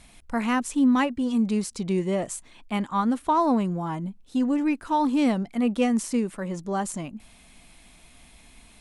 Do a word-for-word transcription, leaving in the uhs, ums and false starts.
Perhaps he might be induced to do this, and on the following one, he would recall him and again sue for his blessing.